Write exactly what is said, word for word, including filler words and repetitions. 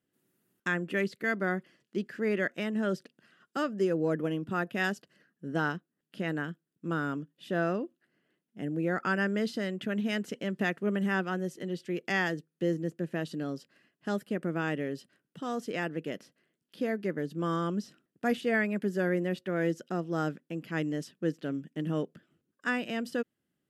I'm Joyce Gerber, the creator and host of the award-winning podcast, The Canna Mom Show. And we are on a mission to enhance the impact women have on this industry as business professionals, healthcare providers, policy advocates, caregivers, moms, by sharing and preserving their stories of love and kindness, wisdom, and hope. I am so